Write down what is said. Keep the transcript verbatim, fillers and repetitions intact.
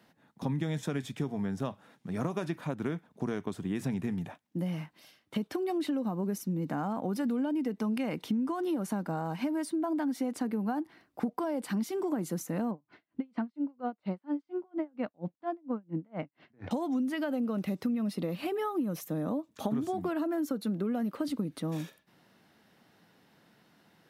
검경의 수사를 지켜보면서 여러 가지 카드를 고려할 것으로 예상이 됩니다. 네, 대통령실로 가보겠습니다. 어제 논란이 됐던 게 김건희 여사가 해외 순방 당시에 착용한 고가의 장신구가 있었어요. 근데 이 장신구가 재산 신고 내역에 없다는 거였는데 네. 더 문제가 된 건 대통령실의 해명이었어요. 번복을 그렇습니다. 하면서 좀 논란이 커지고 있죠.